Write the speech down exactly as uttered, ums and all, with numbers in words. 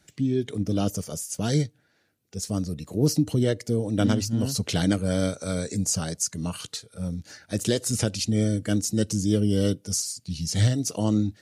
spielt und The Last of Us zwei. Das waren so die großen Projekte und dann mhm. habe ich noch so kleinere äh, Insights gemacht. Ähm, als letztes hatte ich eine ganz nette Serie, das die hieß Hands On.